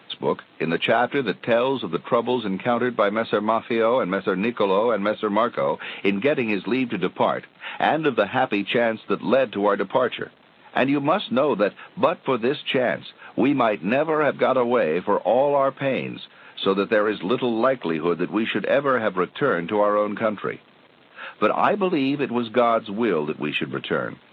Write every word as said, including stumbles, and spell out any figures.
book, in the chapter that tells of the troubles encountered by Messer Maffeo and Messer Niccolo and Messer Marco in getting his leave to depart, and of the happy chance that led to our departure. And you must know that, but for this chance, we might never have got away for all our pains, so that there is little likelihood that we should ever have returned to our own country. But I believe it was God's will that we should return.